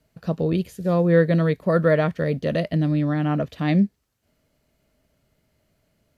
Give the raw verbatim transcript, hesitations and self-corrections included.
a couple weeks ago. We were going to record right after I did it, and then we ran out of time.